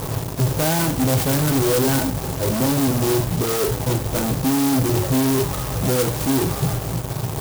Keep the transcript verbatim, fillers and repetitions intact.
Está basada en la novela homónima de Konstantin Virgil Vergil.